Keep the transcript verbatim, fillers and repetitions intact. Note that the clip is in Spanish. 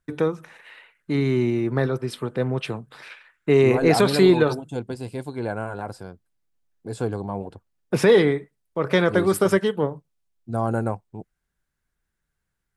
y me los disfruté mucho. Eh, Igual, a Eso mí lo que sí, me gustó los... mucho del P S G fue que le ganaron al Arsenal. Eso es lo que más me gustó. Sí, ¿por qué no te Sí, sí, gusta ese sí. equipo? No, no, no.